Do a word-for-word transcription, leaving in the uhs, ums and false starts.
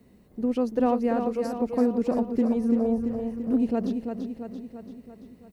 Dużo zdrowia, dużo spokoju, dużo optymizmu, długich lat życia.